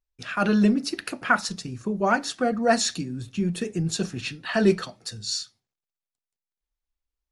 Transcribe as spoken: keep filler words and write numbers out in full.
had a limited capacity for widespread rescues due to insufficient helicopters.